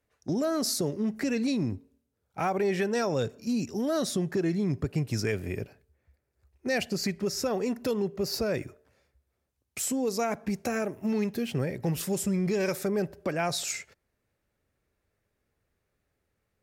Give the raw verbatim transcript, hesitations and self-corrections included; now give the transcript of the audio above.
lançam um caralhinho, abrem a janela e lançam um caralhinho para quem quiser ver. Nesta situação em que estão no passeio, pessoas a apitar, muitas, não é? Como se fosse um engarrafamento de palhaços.